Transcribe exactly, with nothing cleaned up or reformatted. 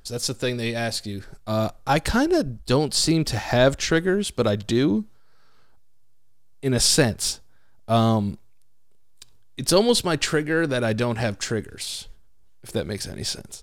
So that's the thing they ask you. Uh, I kind of don't seem to have triggers, but I do, in a sense. Um, it's almost my trigger that I don't have triggers, if that makes any sense.